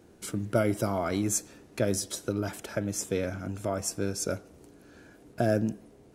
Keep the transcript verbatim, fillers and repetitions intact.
from both eyes goes to the left hemisphere and vice versa. Um,